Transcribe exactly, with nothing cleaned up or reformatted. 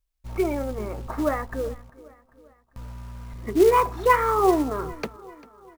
Damn it, crackers. Let's go!